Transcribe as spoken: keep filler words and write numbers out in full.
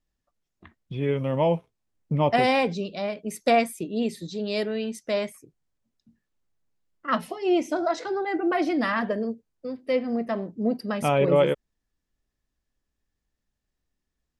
Dinheiro normal? Notas. É, di- é espécie, isso, dinheiro em espécie. Ah, foi isso. Eu acho que eu não lembro mais de nada. Não, não teve muita, muito mais Ah, eu, coisas. eu